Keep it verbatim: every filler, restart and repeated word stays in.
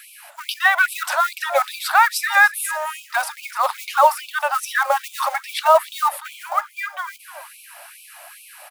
Ich nehme vier Tage und ich schreib's dir jetzt. Das ist übrigens auch die Klausel drin, dass ich einmal nicht mit den Schlaf hier auf